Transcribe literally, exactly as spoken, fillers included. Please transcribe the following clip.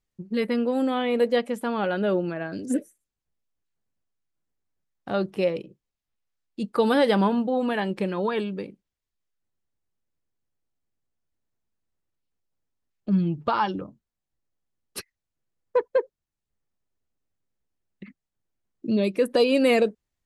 Le tengo uno a ver ya que estamos hablando de boomerangs. Ok. ¿Y cómo se llama un boomerang que no vuelve? Un palo. No hay que estar inerte.